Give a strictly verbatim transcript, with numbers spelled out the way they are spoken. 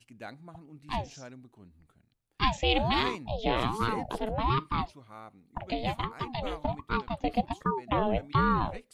Gedanken machen und diese Entscheidung begründen können. Nein, ja, selbst Begründung zu haben über die Vereinbarung mit der Betriebsverbände oder mit dem